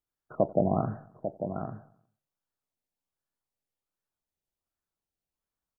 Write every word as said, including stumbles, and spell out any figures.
かったな、かったな。